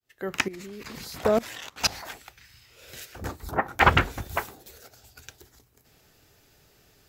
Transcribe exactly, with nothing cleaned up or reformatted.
graffiti and stuff.